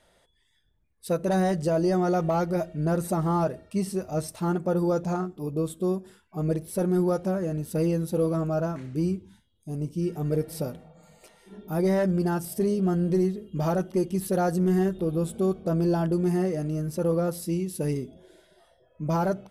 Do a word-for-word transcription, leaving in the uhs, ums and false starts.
सत्रह है जालियांवाला बाग नरसंहार किस स्थान पर हुआ था? तो दोस्तों अमृतसर में हुआ था, यानी सही आंसर होगा हमारा बी यानी कि अमृतसर। आगे है मीनाक्षी मंदिर भारत के किस राज्य में है? तो दोस्तों तमिलनाडु में है, यानी आंसर होगा सी सही। भारत